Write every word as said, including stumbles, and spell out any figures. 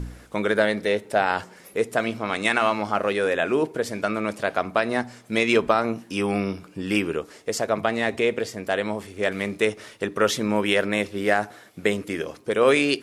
Concretamente esta, esta misma mañana vamos a Arroyo de la Luz presentando nuestra campaña Medio Pan y un Libro. Esa campaña que presentaremos oficialmente el próximo viernes día veintidós. Pero hoy